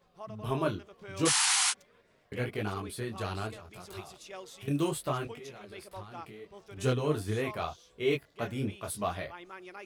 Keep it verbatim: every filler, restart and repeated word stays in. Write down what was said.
भमल, जो टाइगर के नाम से जाना जाता था, हिंदुस्तान के राजस्थान के जलोर जिले का एक कदीम कस्बा है।